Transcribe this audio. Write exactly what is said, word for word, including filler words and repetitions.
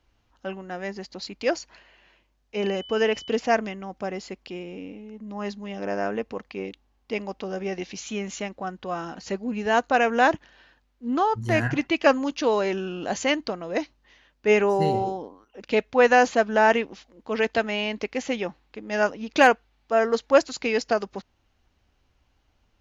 alguna vez de estos sitios, el eh, poder expresarme no parece que no es muy agradable porque tengo todavía deficiencia en cuanto a seguridad para hablar. No te Ya, critican mucho el acento, ¿no ve? sí, Pero que puedas hablar y- correctamente, qué sé yo, que me da, y claro, para los puestos que yo he estado